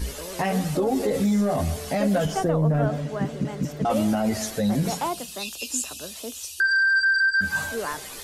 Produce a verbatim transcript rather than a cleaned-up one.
And don't get me wrong, I'm not saying that um, nice things. And the air defense is on top of his slab.